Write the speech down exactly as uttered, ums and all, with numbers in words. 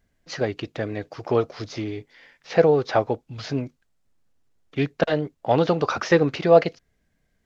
가치가 있기 때문에 그걸 굳이 새로 작업 무슨 일단 어느 정도 각색은 필요하겠지.